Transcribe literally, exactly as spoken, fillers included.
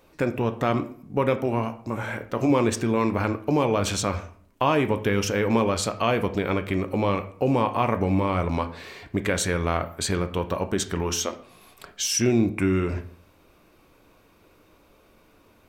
Sitten tuota, voidaan puhua, että humanistilla on vähän omanlaisensa aivot, ja jos ei omanlaisessa aivot, niin ainakin oma, oma arvomaailma, mikä siellä, siellä tuota opiskeluissa syntyy.